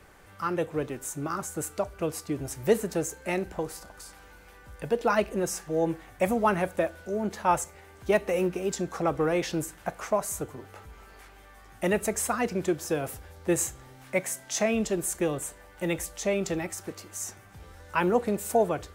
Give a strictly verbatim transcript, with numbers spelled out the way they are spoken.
undergraduates, masters, doctoral students, visitors and postdocs. A bit like in a swarm, everyone have their own task, yet they engage in collaborations across the group. And it's exciting to observe this exchange in skills and exchange in expertise. I'm looking forward